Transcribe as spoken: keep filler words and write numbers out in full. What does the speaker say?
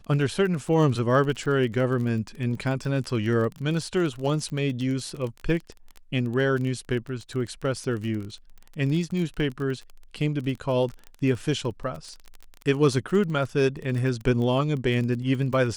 Under certain forms of arbitrary government in continental Europe, ministers once made use of picked and rare newspapers to express their views, and these newspapers came to be called the official press. It was a crude method and has been long abandoned even by the